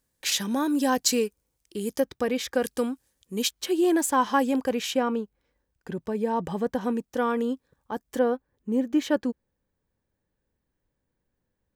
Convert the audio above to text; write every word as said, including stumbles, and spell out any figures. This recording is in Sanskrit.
क्षमां याचे, एतत् परिष्कर्तुं निश्चयेन साहाय्यं करिष्यामि। कृपया भवतः मित्राणि अत्र निर्दिशतु।